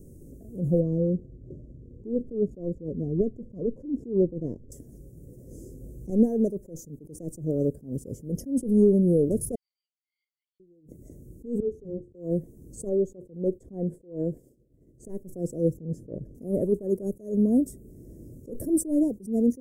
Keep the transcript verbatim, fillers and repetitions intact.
in Hawaii. Do it for yourselves right now. What, what couldn't you live without? And not another person, because that's a whole other conversation. But in terms of you and you, what's that you would move yourself or sell yourself or make time for, sacrifice other things for? And everybody got that in mind? It comes right up. Isn't that interesting?